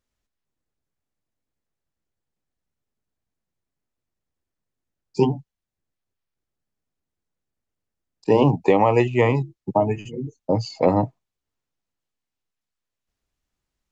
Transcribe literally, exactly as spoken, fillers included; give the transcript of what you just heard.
Sim, tem, tem uma legião, uma legião de fãs. Aham.